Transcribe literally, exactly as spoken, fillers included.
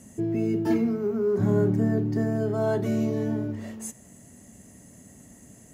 පිටින් හදට වඩින